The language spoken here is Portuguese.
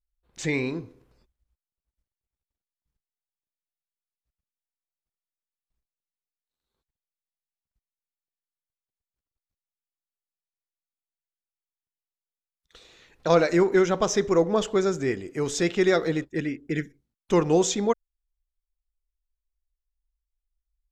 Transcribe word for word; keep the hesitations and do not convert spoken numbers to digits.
Sim. Olha, eu, eu já passei por algumas coisas dele. Eu sei que ele, ele, ele, ele tornou-se imortal.